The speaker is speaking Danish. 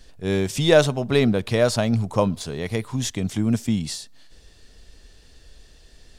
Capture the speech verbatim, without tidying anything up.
Øh, fire er så problemet, at Kaos har ingen hukommelse. Jeg kan ikke huske en flyvende fis.